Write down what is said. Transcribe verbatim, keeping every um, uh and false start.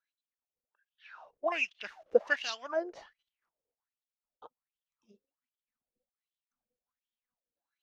Wait, the, the Fifth Element?